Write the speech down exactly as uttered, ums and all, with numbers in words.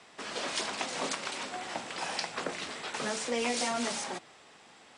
Let's layer down this one.